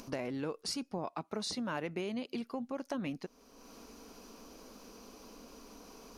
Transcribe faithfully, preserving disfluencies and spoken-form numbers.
modello si può approssimare bene il comportamento